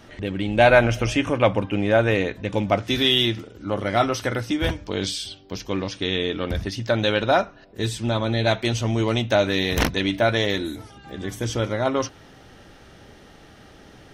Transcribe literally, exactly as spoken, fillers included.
de brindar a nuestros hijos la oportunidad de, de compartir los regalos que reciben pues, pues con los que lo necesitan de verdad. Es una manera, pienso, muy bonita de, de evitar el, el exceso de regalos.